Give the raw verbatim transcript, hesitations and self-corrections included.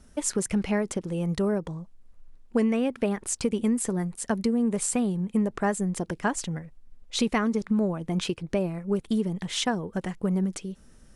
This was comparatively endurable. When they advanced to the insolence of doing the same in the presence of the customer, she found it more than she could bear with even a show of equanimity.